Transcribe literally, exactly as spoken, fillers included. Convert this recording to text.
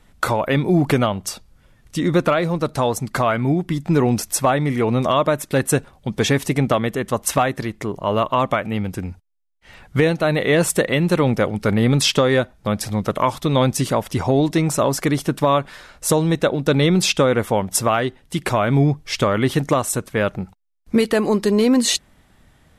K M U genannt. Die über dreihunderttausend K M U bieten rund zwei Millionen Arbeitsplätze und beschäftigen damit etwa zwei Drittel aller Arbeitnehmenden. Während eine erste Änderung der Unternehmenssteuer neunzehnhundertachtundneunzig auf die Holdings ausgerichtet war, sollen mit der Unternehmenssteuerreform zwei die K M U steuerlich entlastet werden. Mit dem Unternehmens